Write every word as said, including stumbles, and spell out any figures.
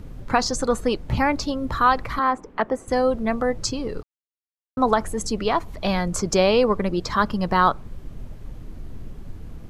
Precious Little Sleep Parenting Podcast, episode number two. I'm Alexis G B F, and today we're going to be talking about